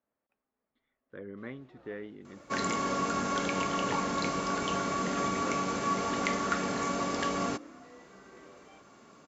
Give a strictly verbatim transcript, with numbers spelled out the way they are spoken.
They remain today in its